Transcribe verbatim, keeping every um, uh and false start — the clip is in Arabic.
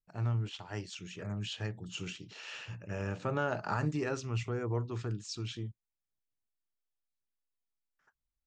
أنا مش عايز سوشي، أنا مش هاكل سوشي. آه، فأنا عندي أزمة شوية برضو في السوشي.